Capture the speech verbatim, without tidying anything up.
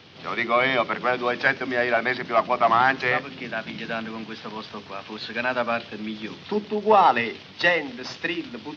Te lo dico io, per quelle duecento mila al mese più la quota mance. Ma perché la piglia tanto con questo posto qua? Fosse canata parte il migliore. Tutto uguale, gente, strill,